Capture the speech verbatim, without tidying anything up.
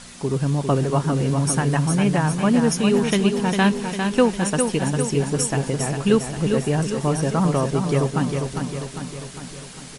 گروه مقابل با حمله مسلحانه در حالی به سوی او شلیک کردند که او پس از تیراندازی گسترده در کلوب تعدادی از حاضران را به گروگان گرفت.